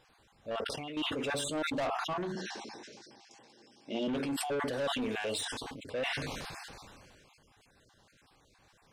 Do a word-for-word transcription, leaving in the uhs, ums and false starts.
uh, candy progesterone dot com, and looking forward to helping you guys. Okay.